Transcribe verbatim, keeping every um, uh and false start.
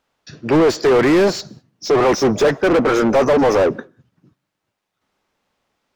Dues teories sobre el subjecte representat al mosaic.